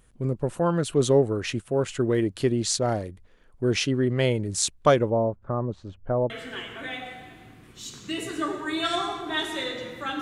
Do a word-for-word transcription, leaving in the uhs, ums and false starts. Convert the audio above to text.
When the performance was over, she forced her way to Kitty's side, where she remained in spite of all Thomas's palpable. Okay. This is a real message from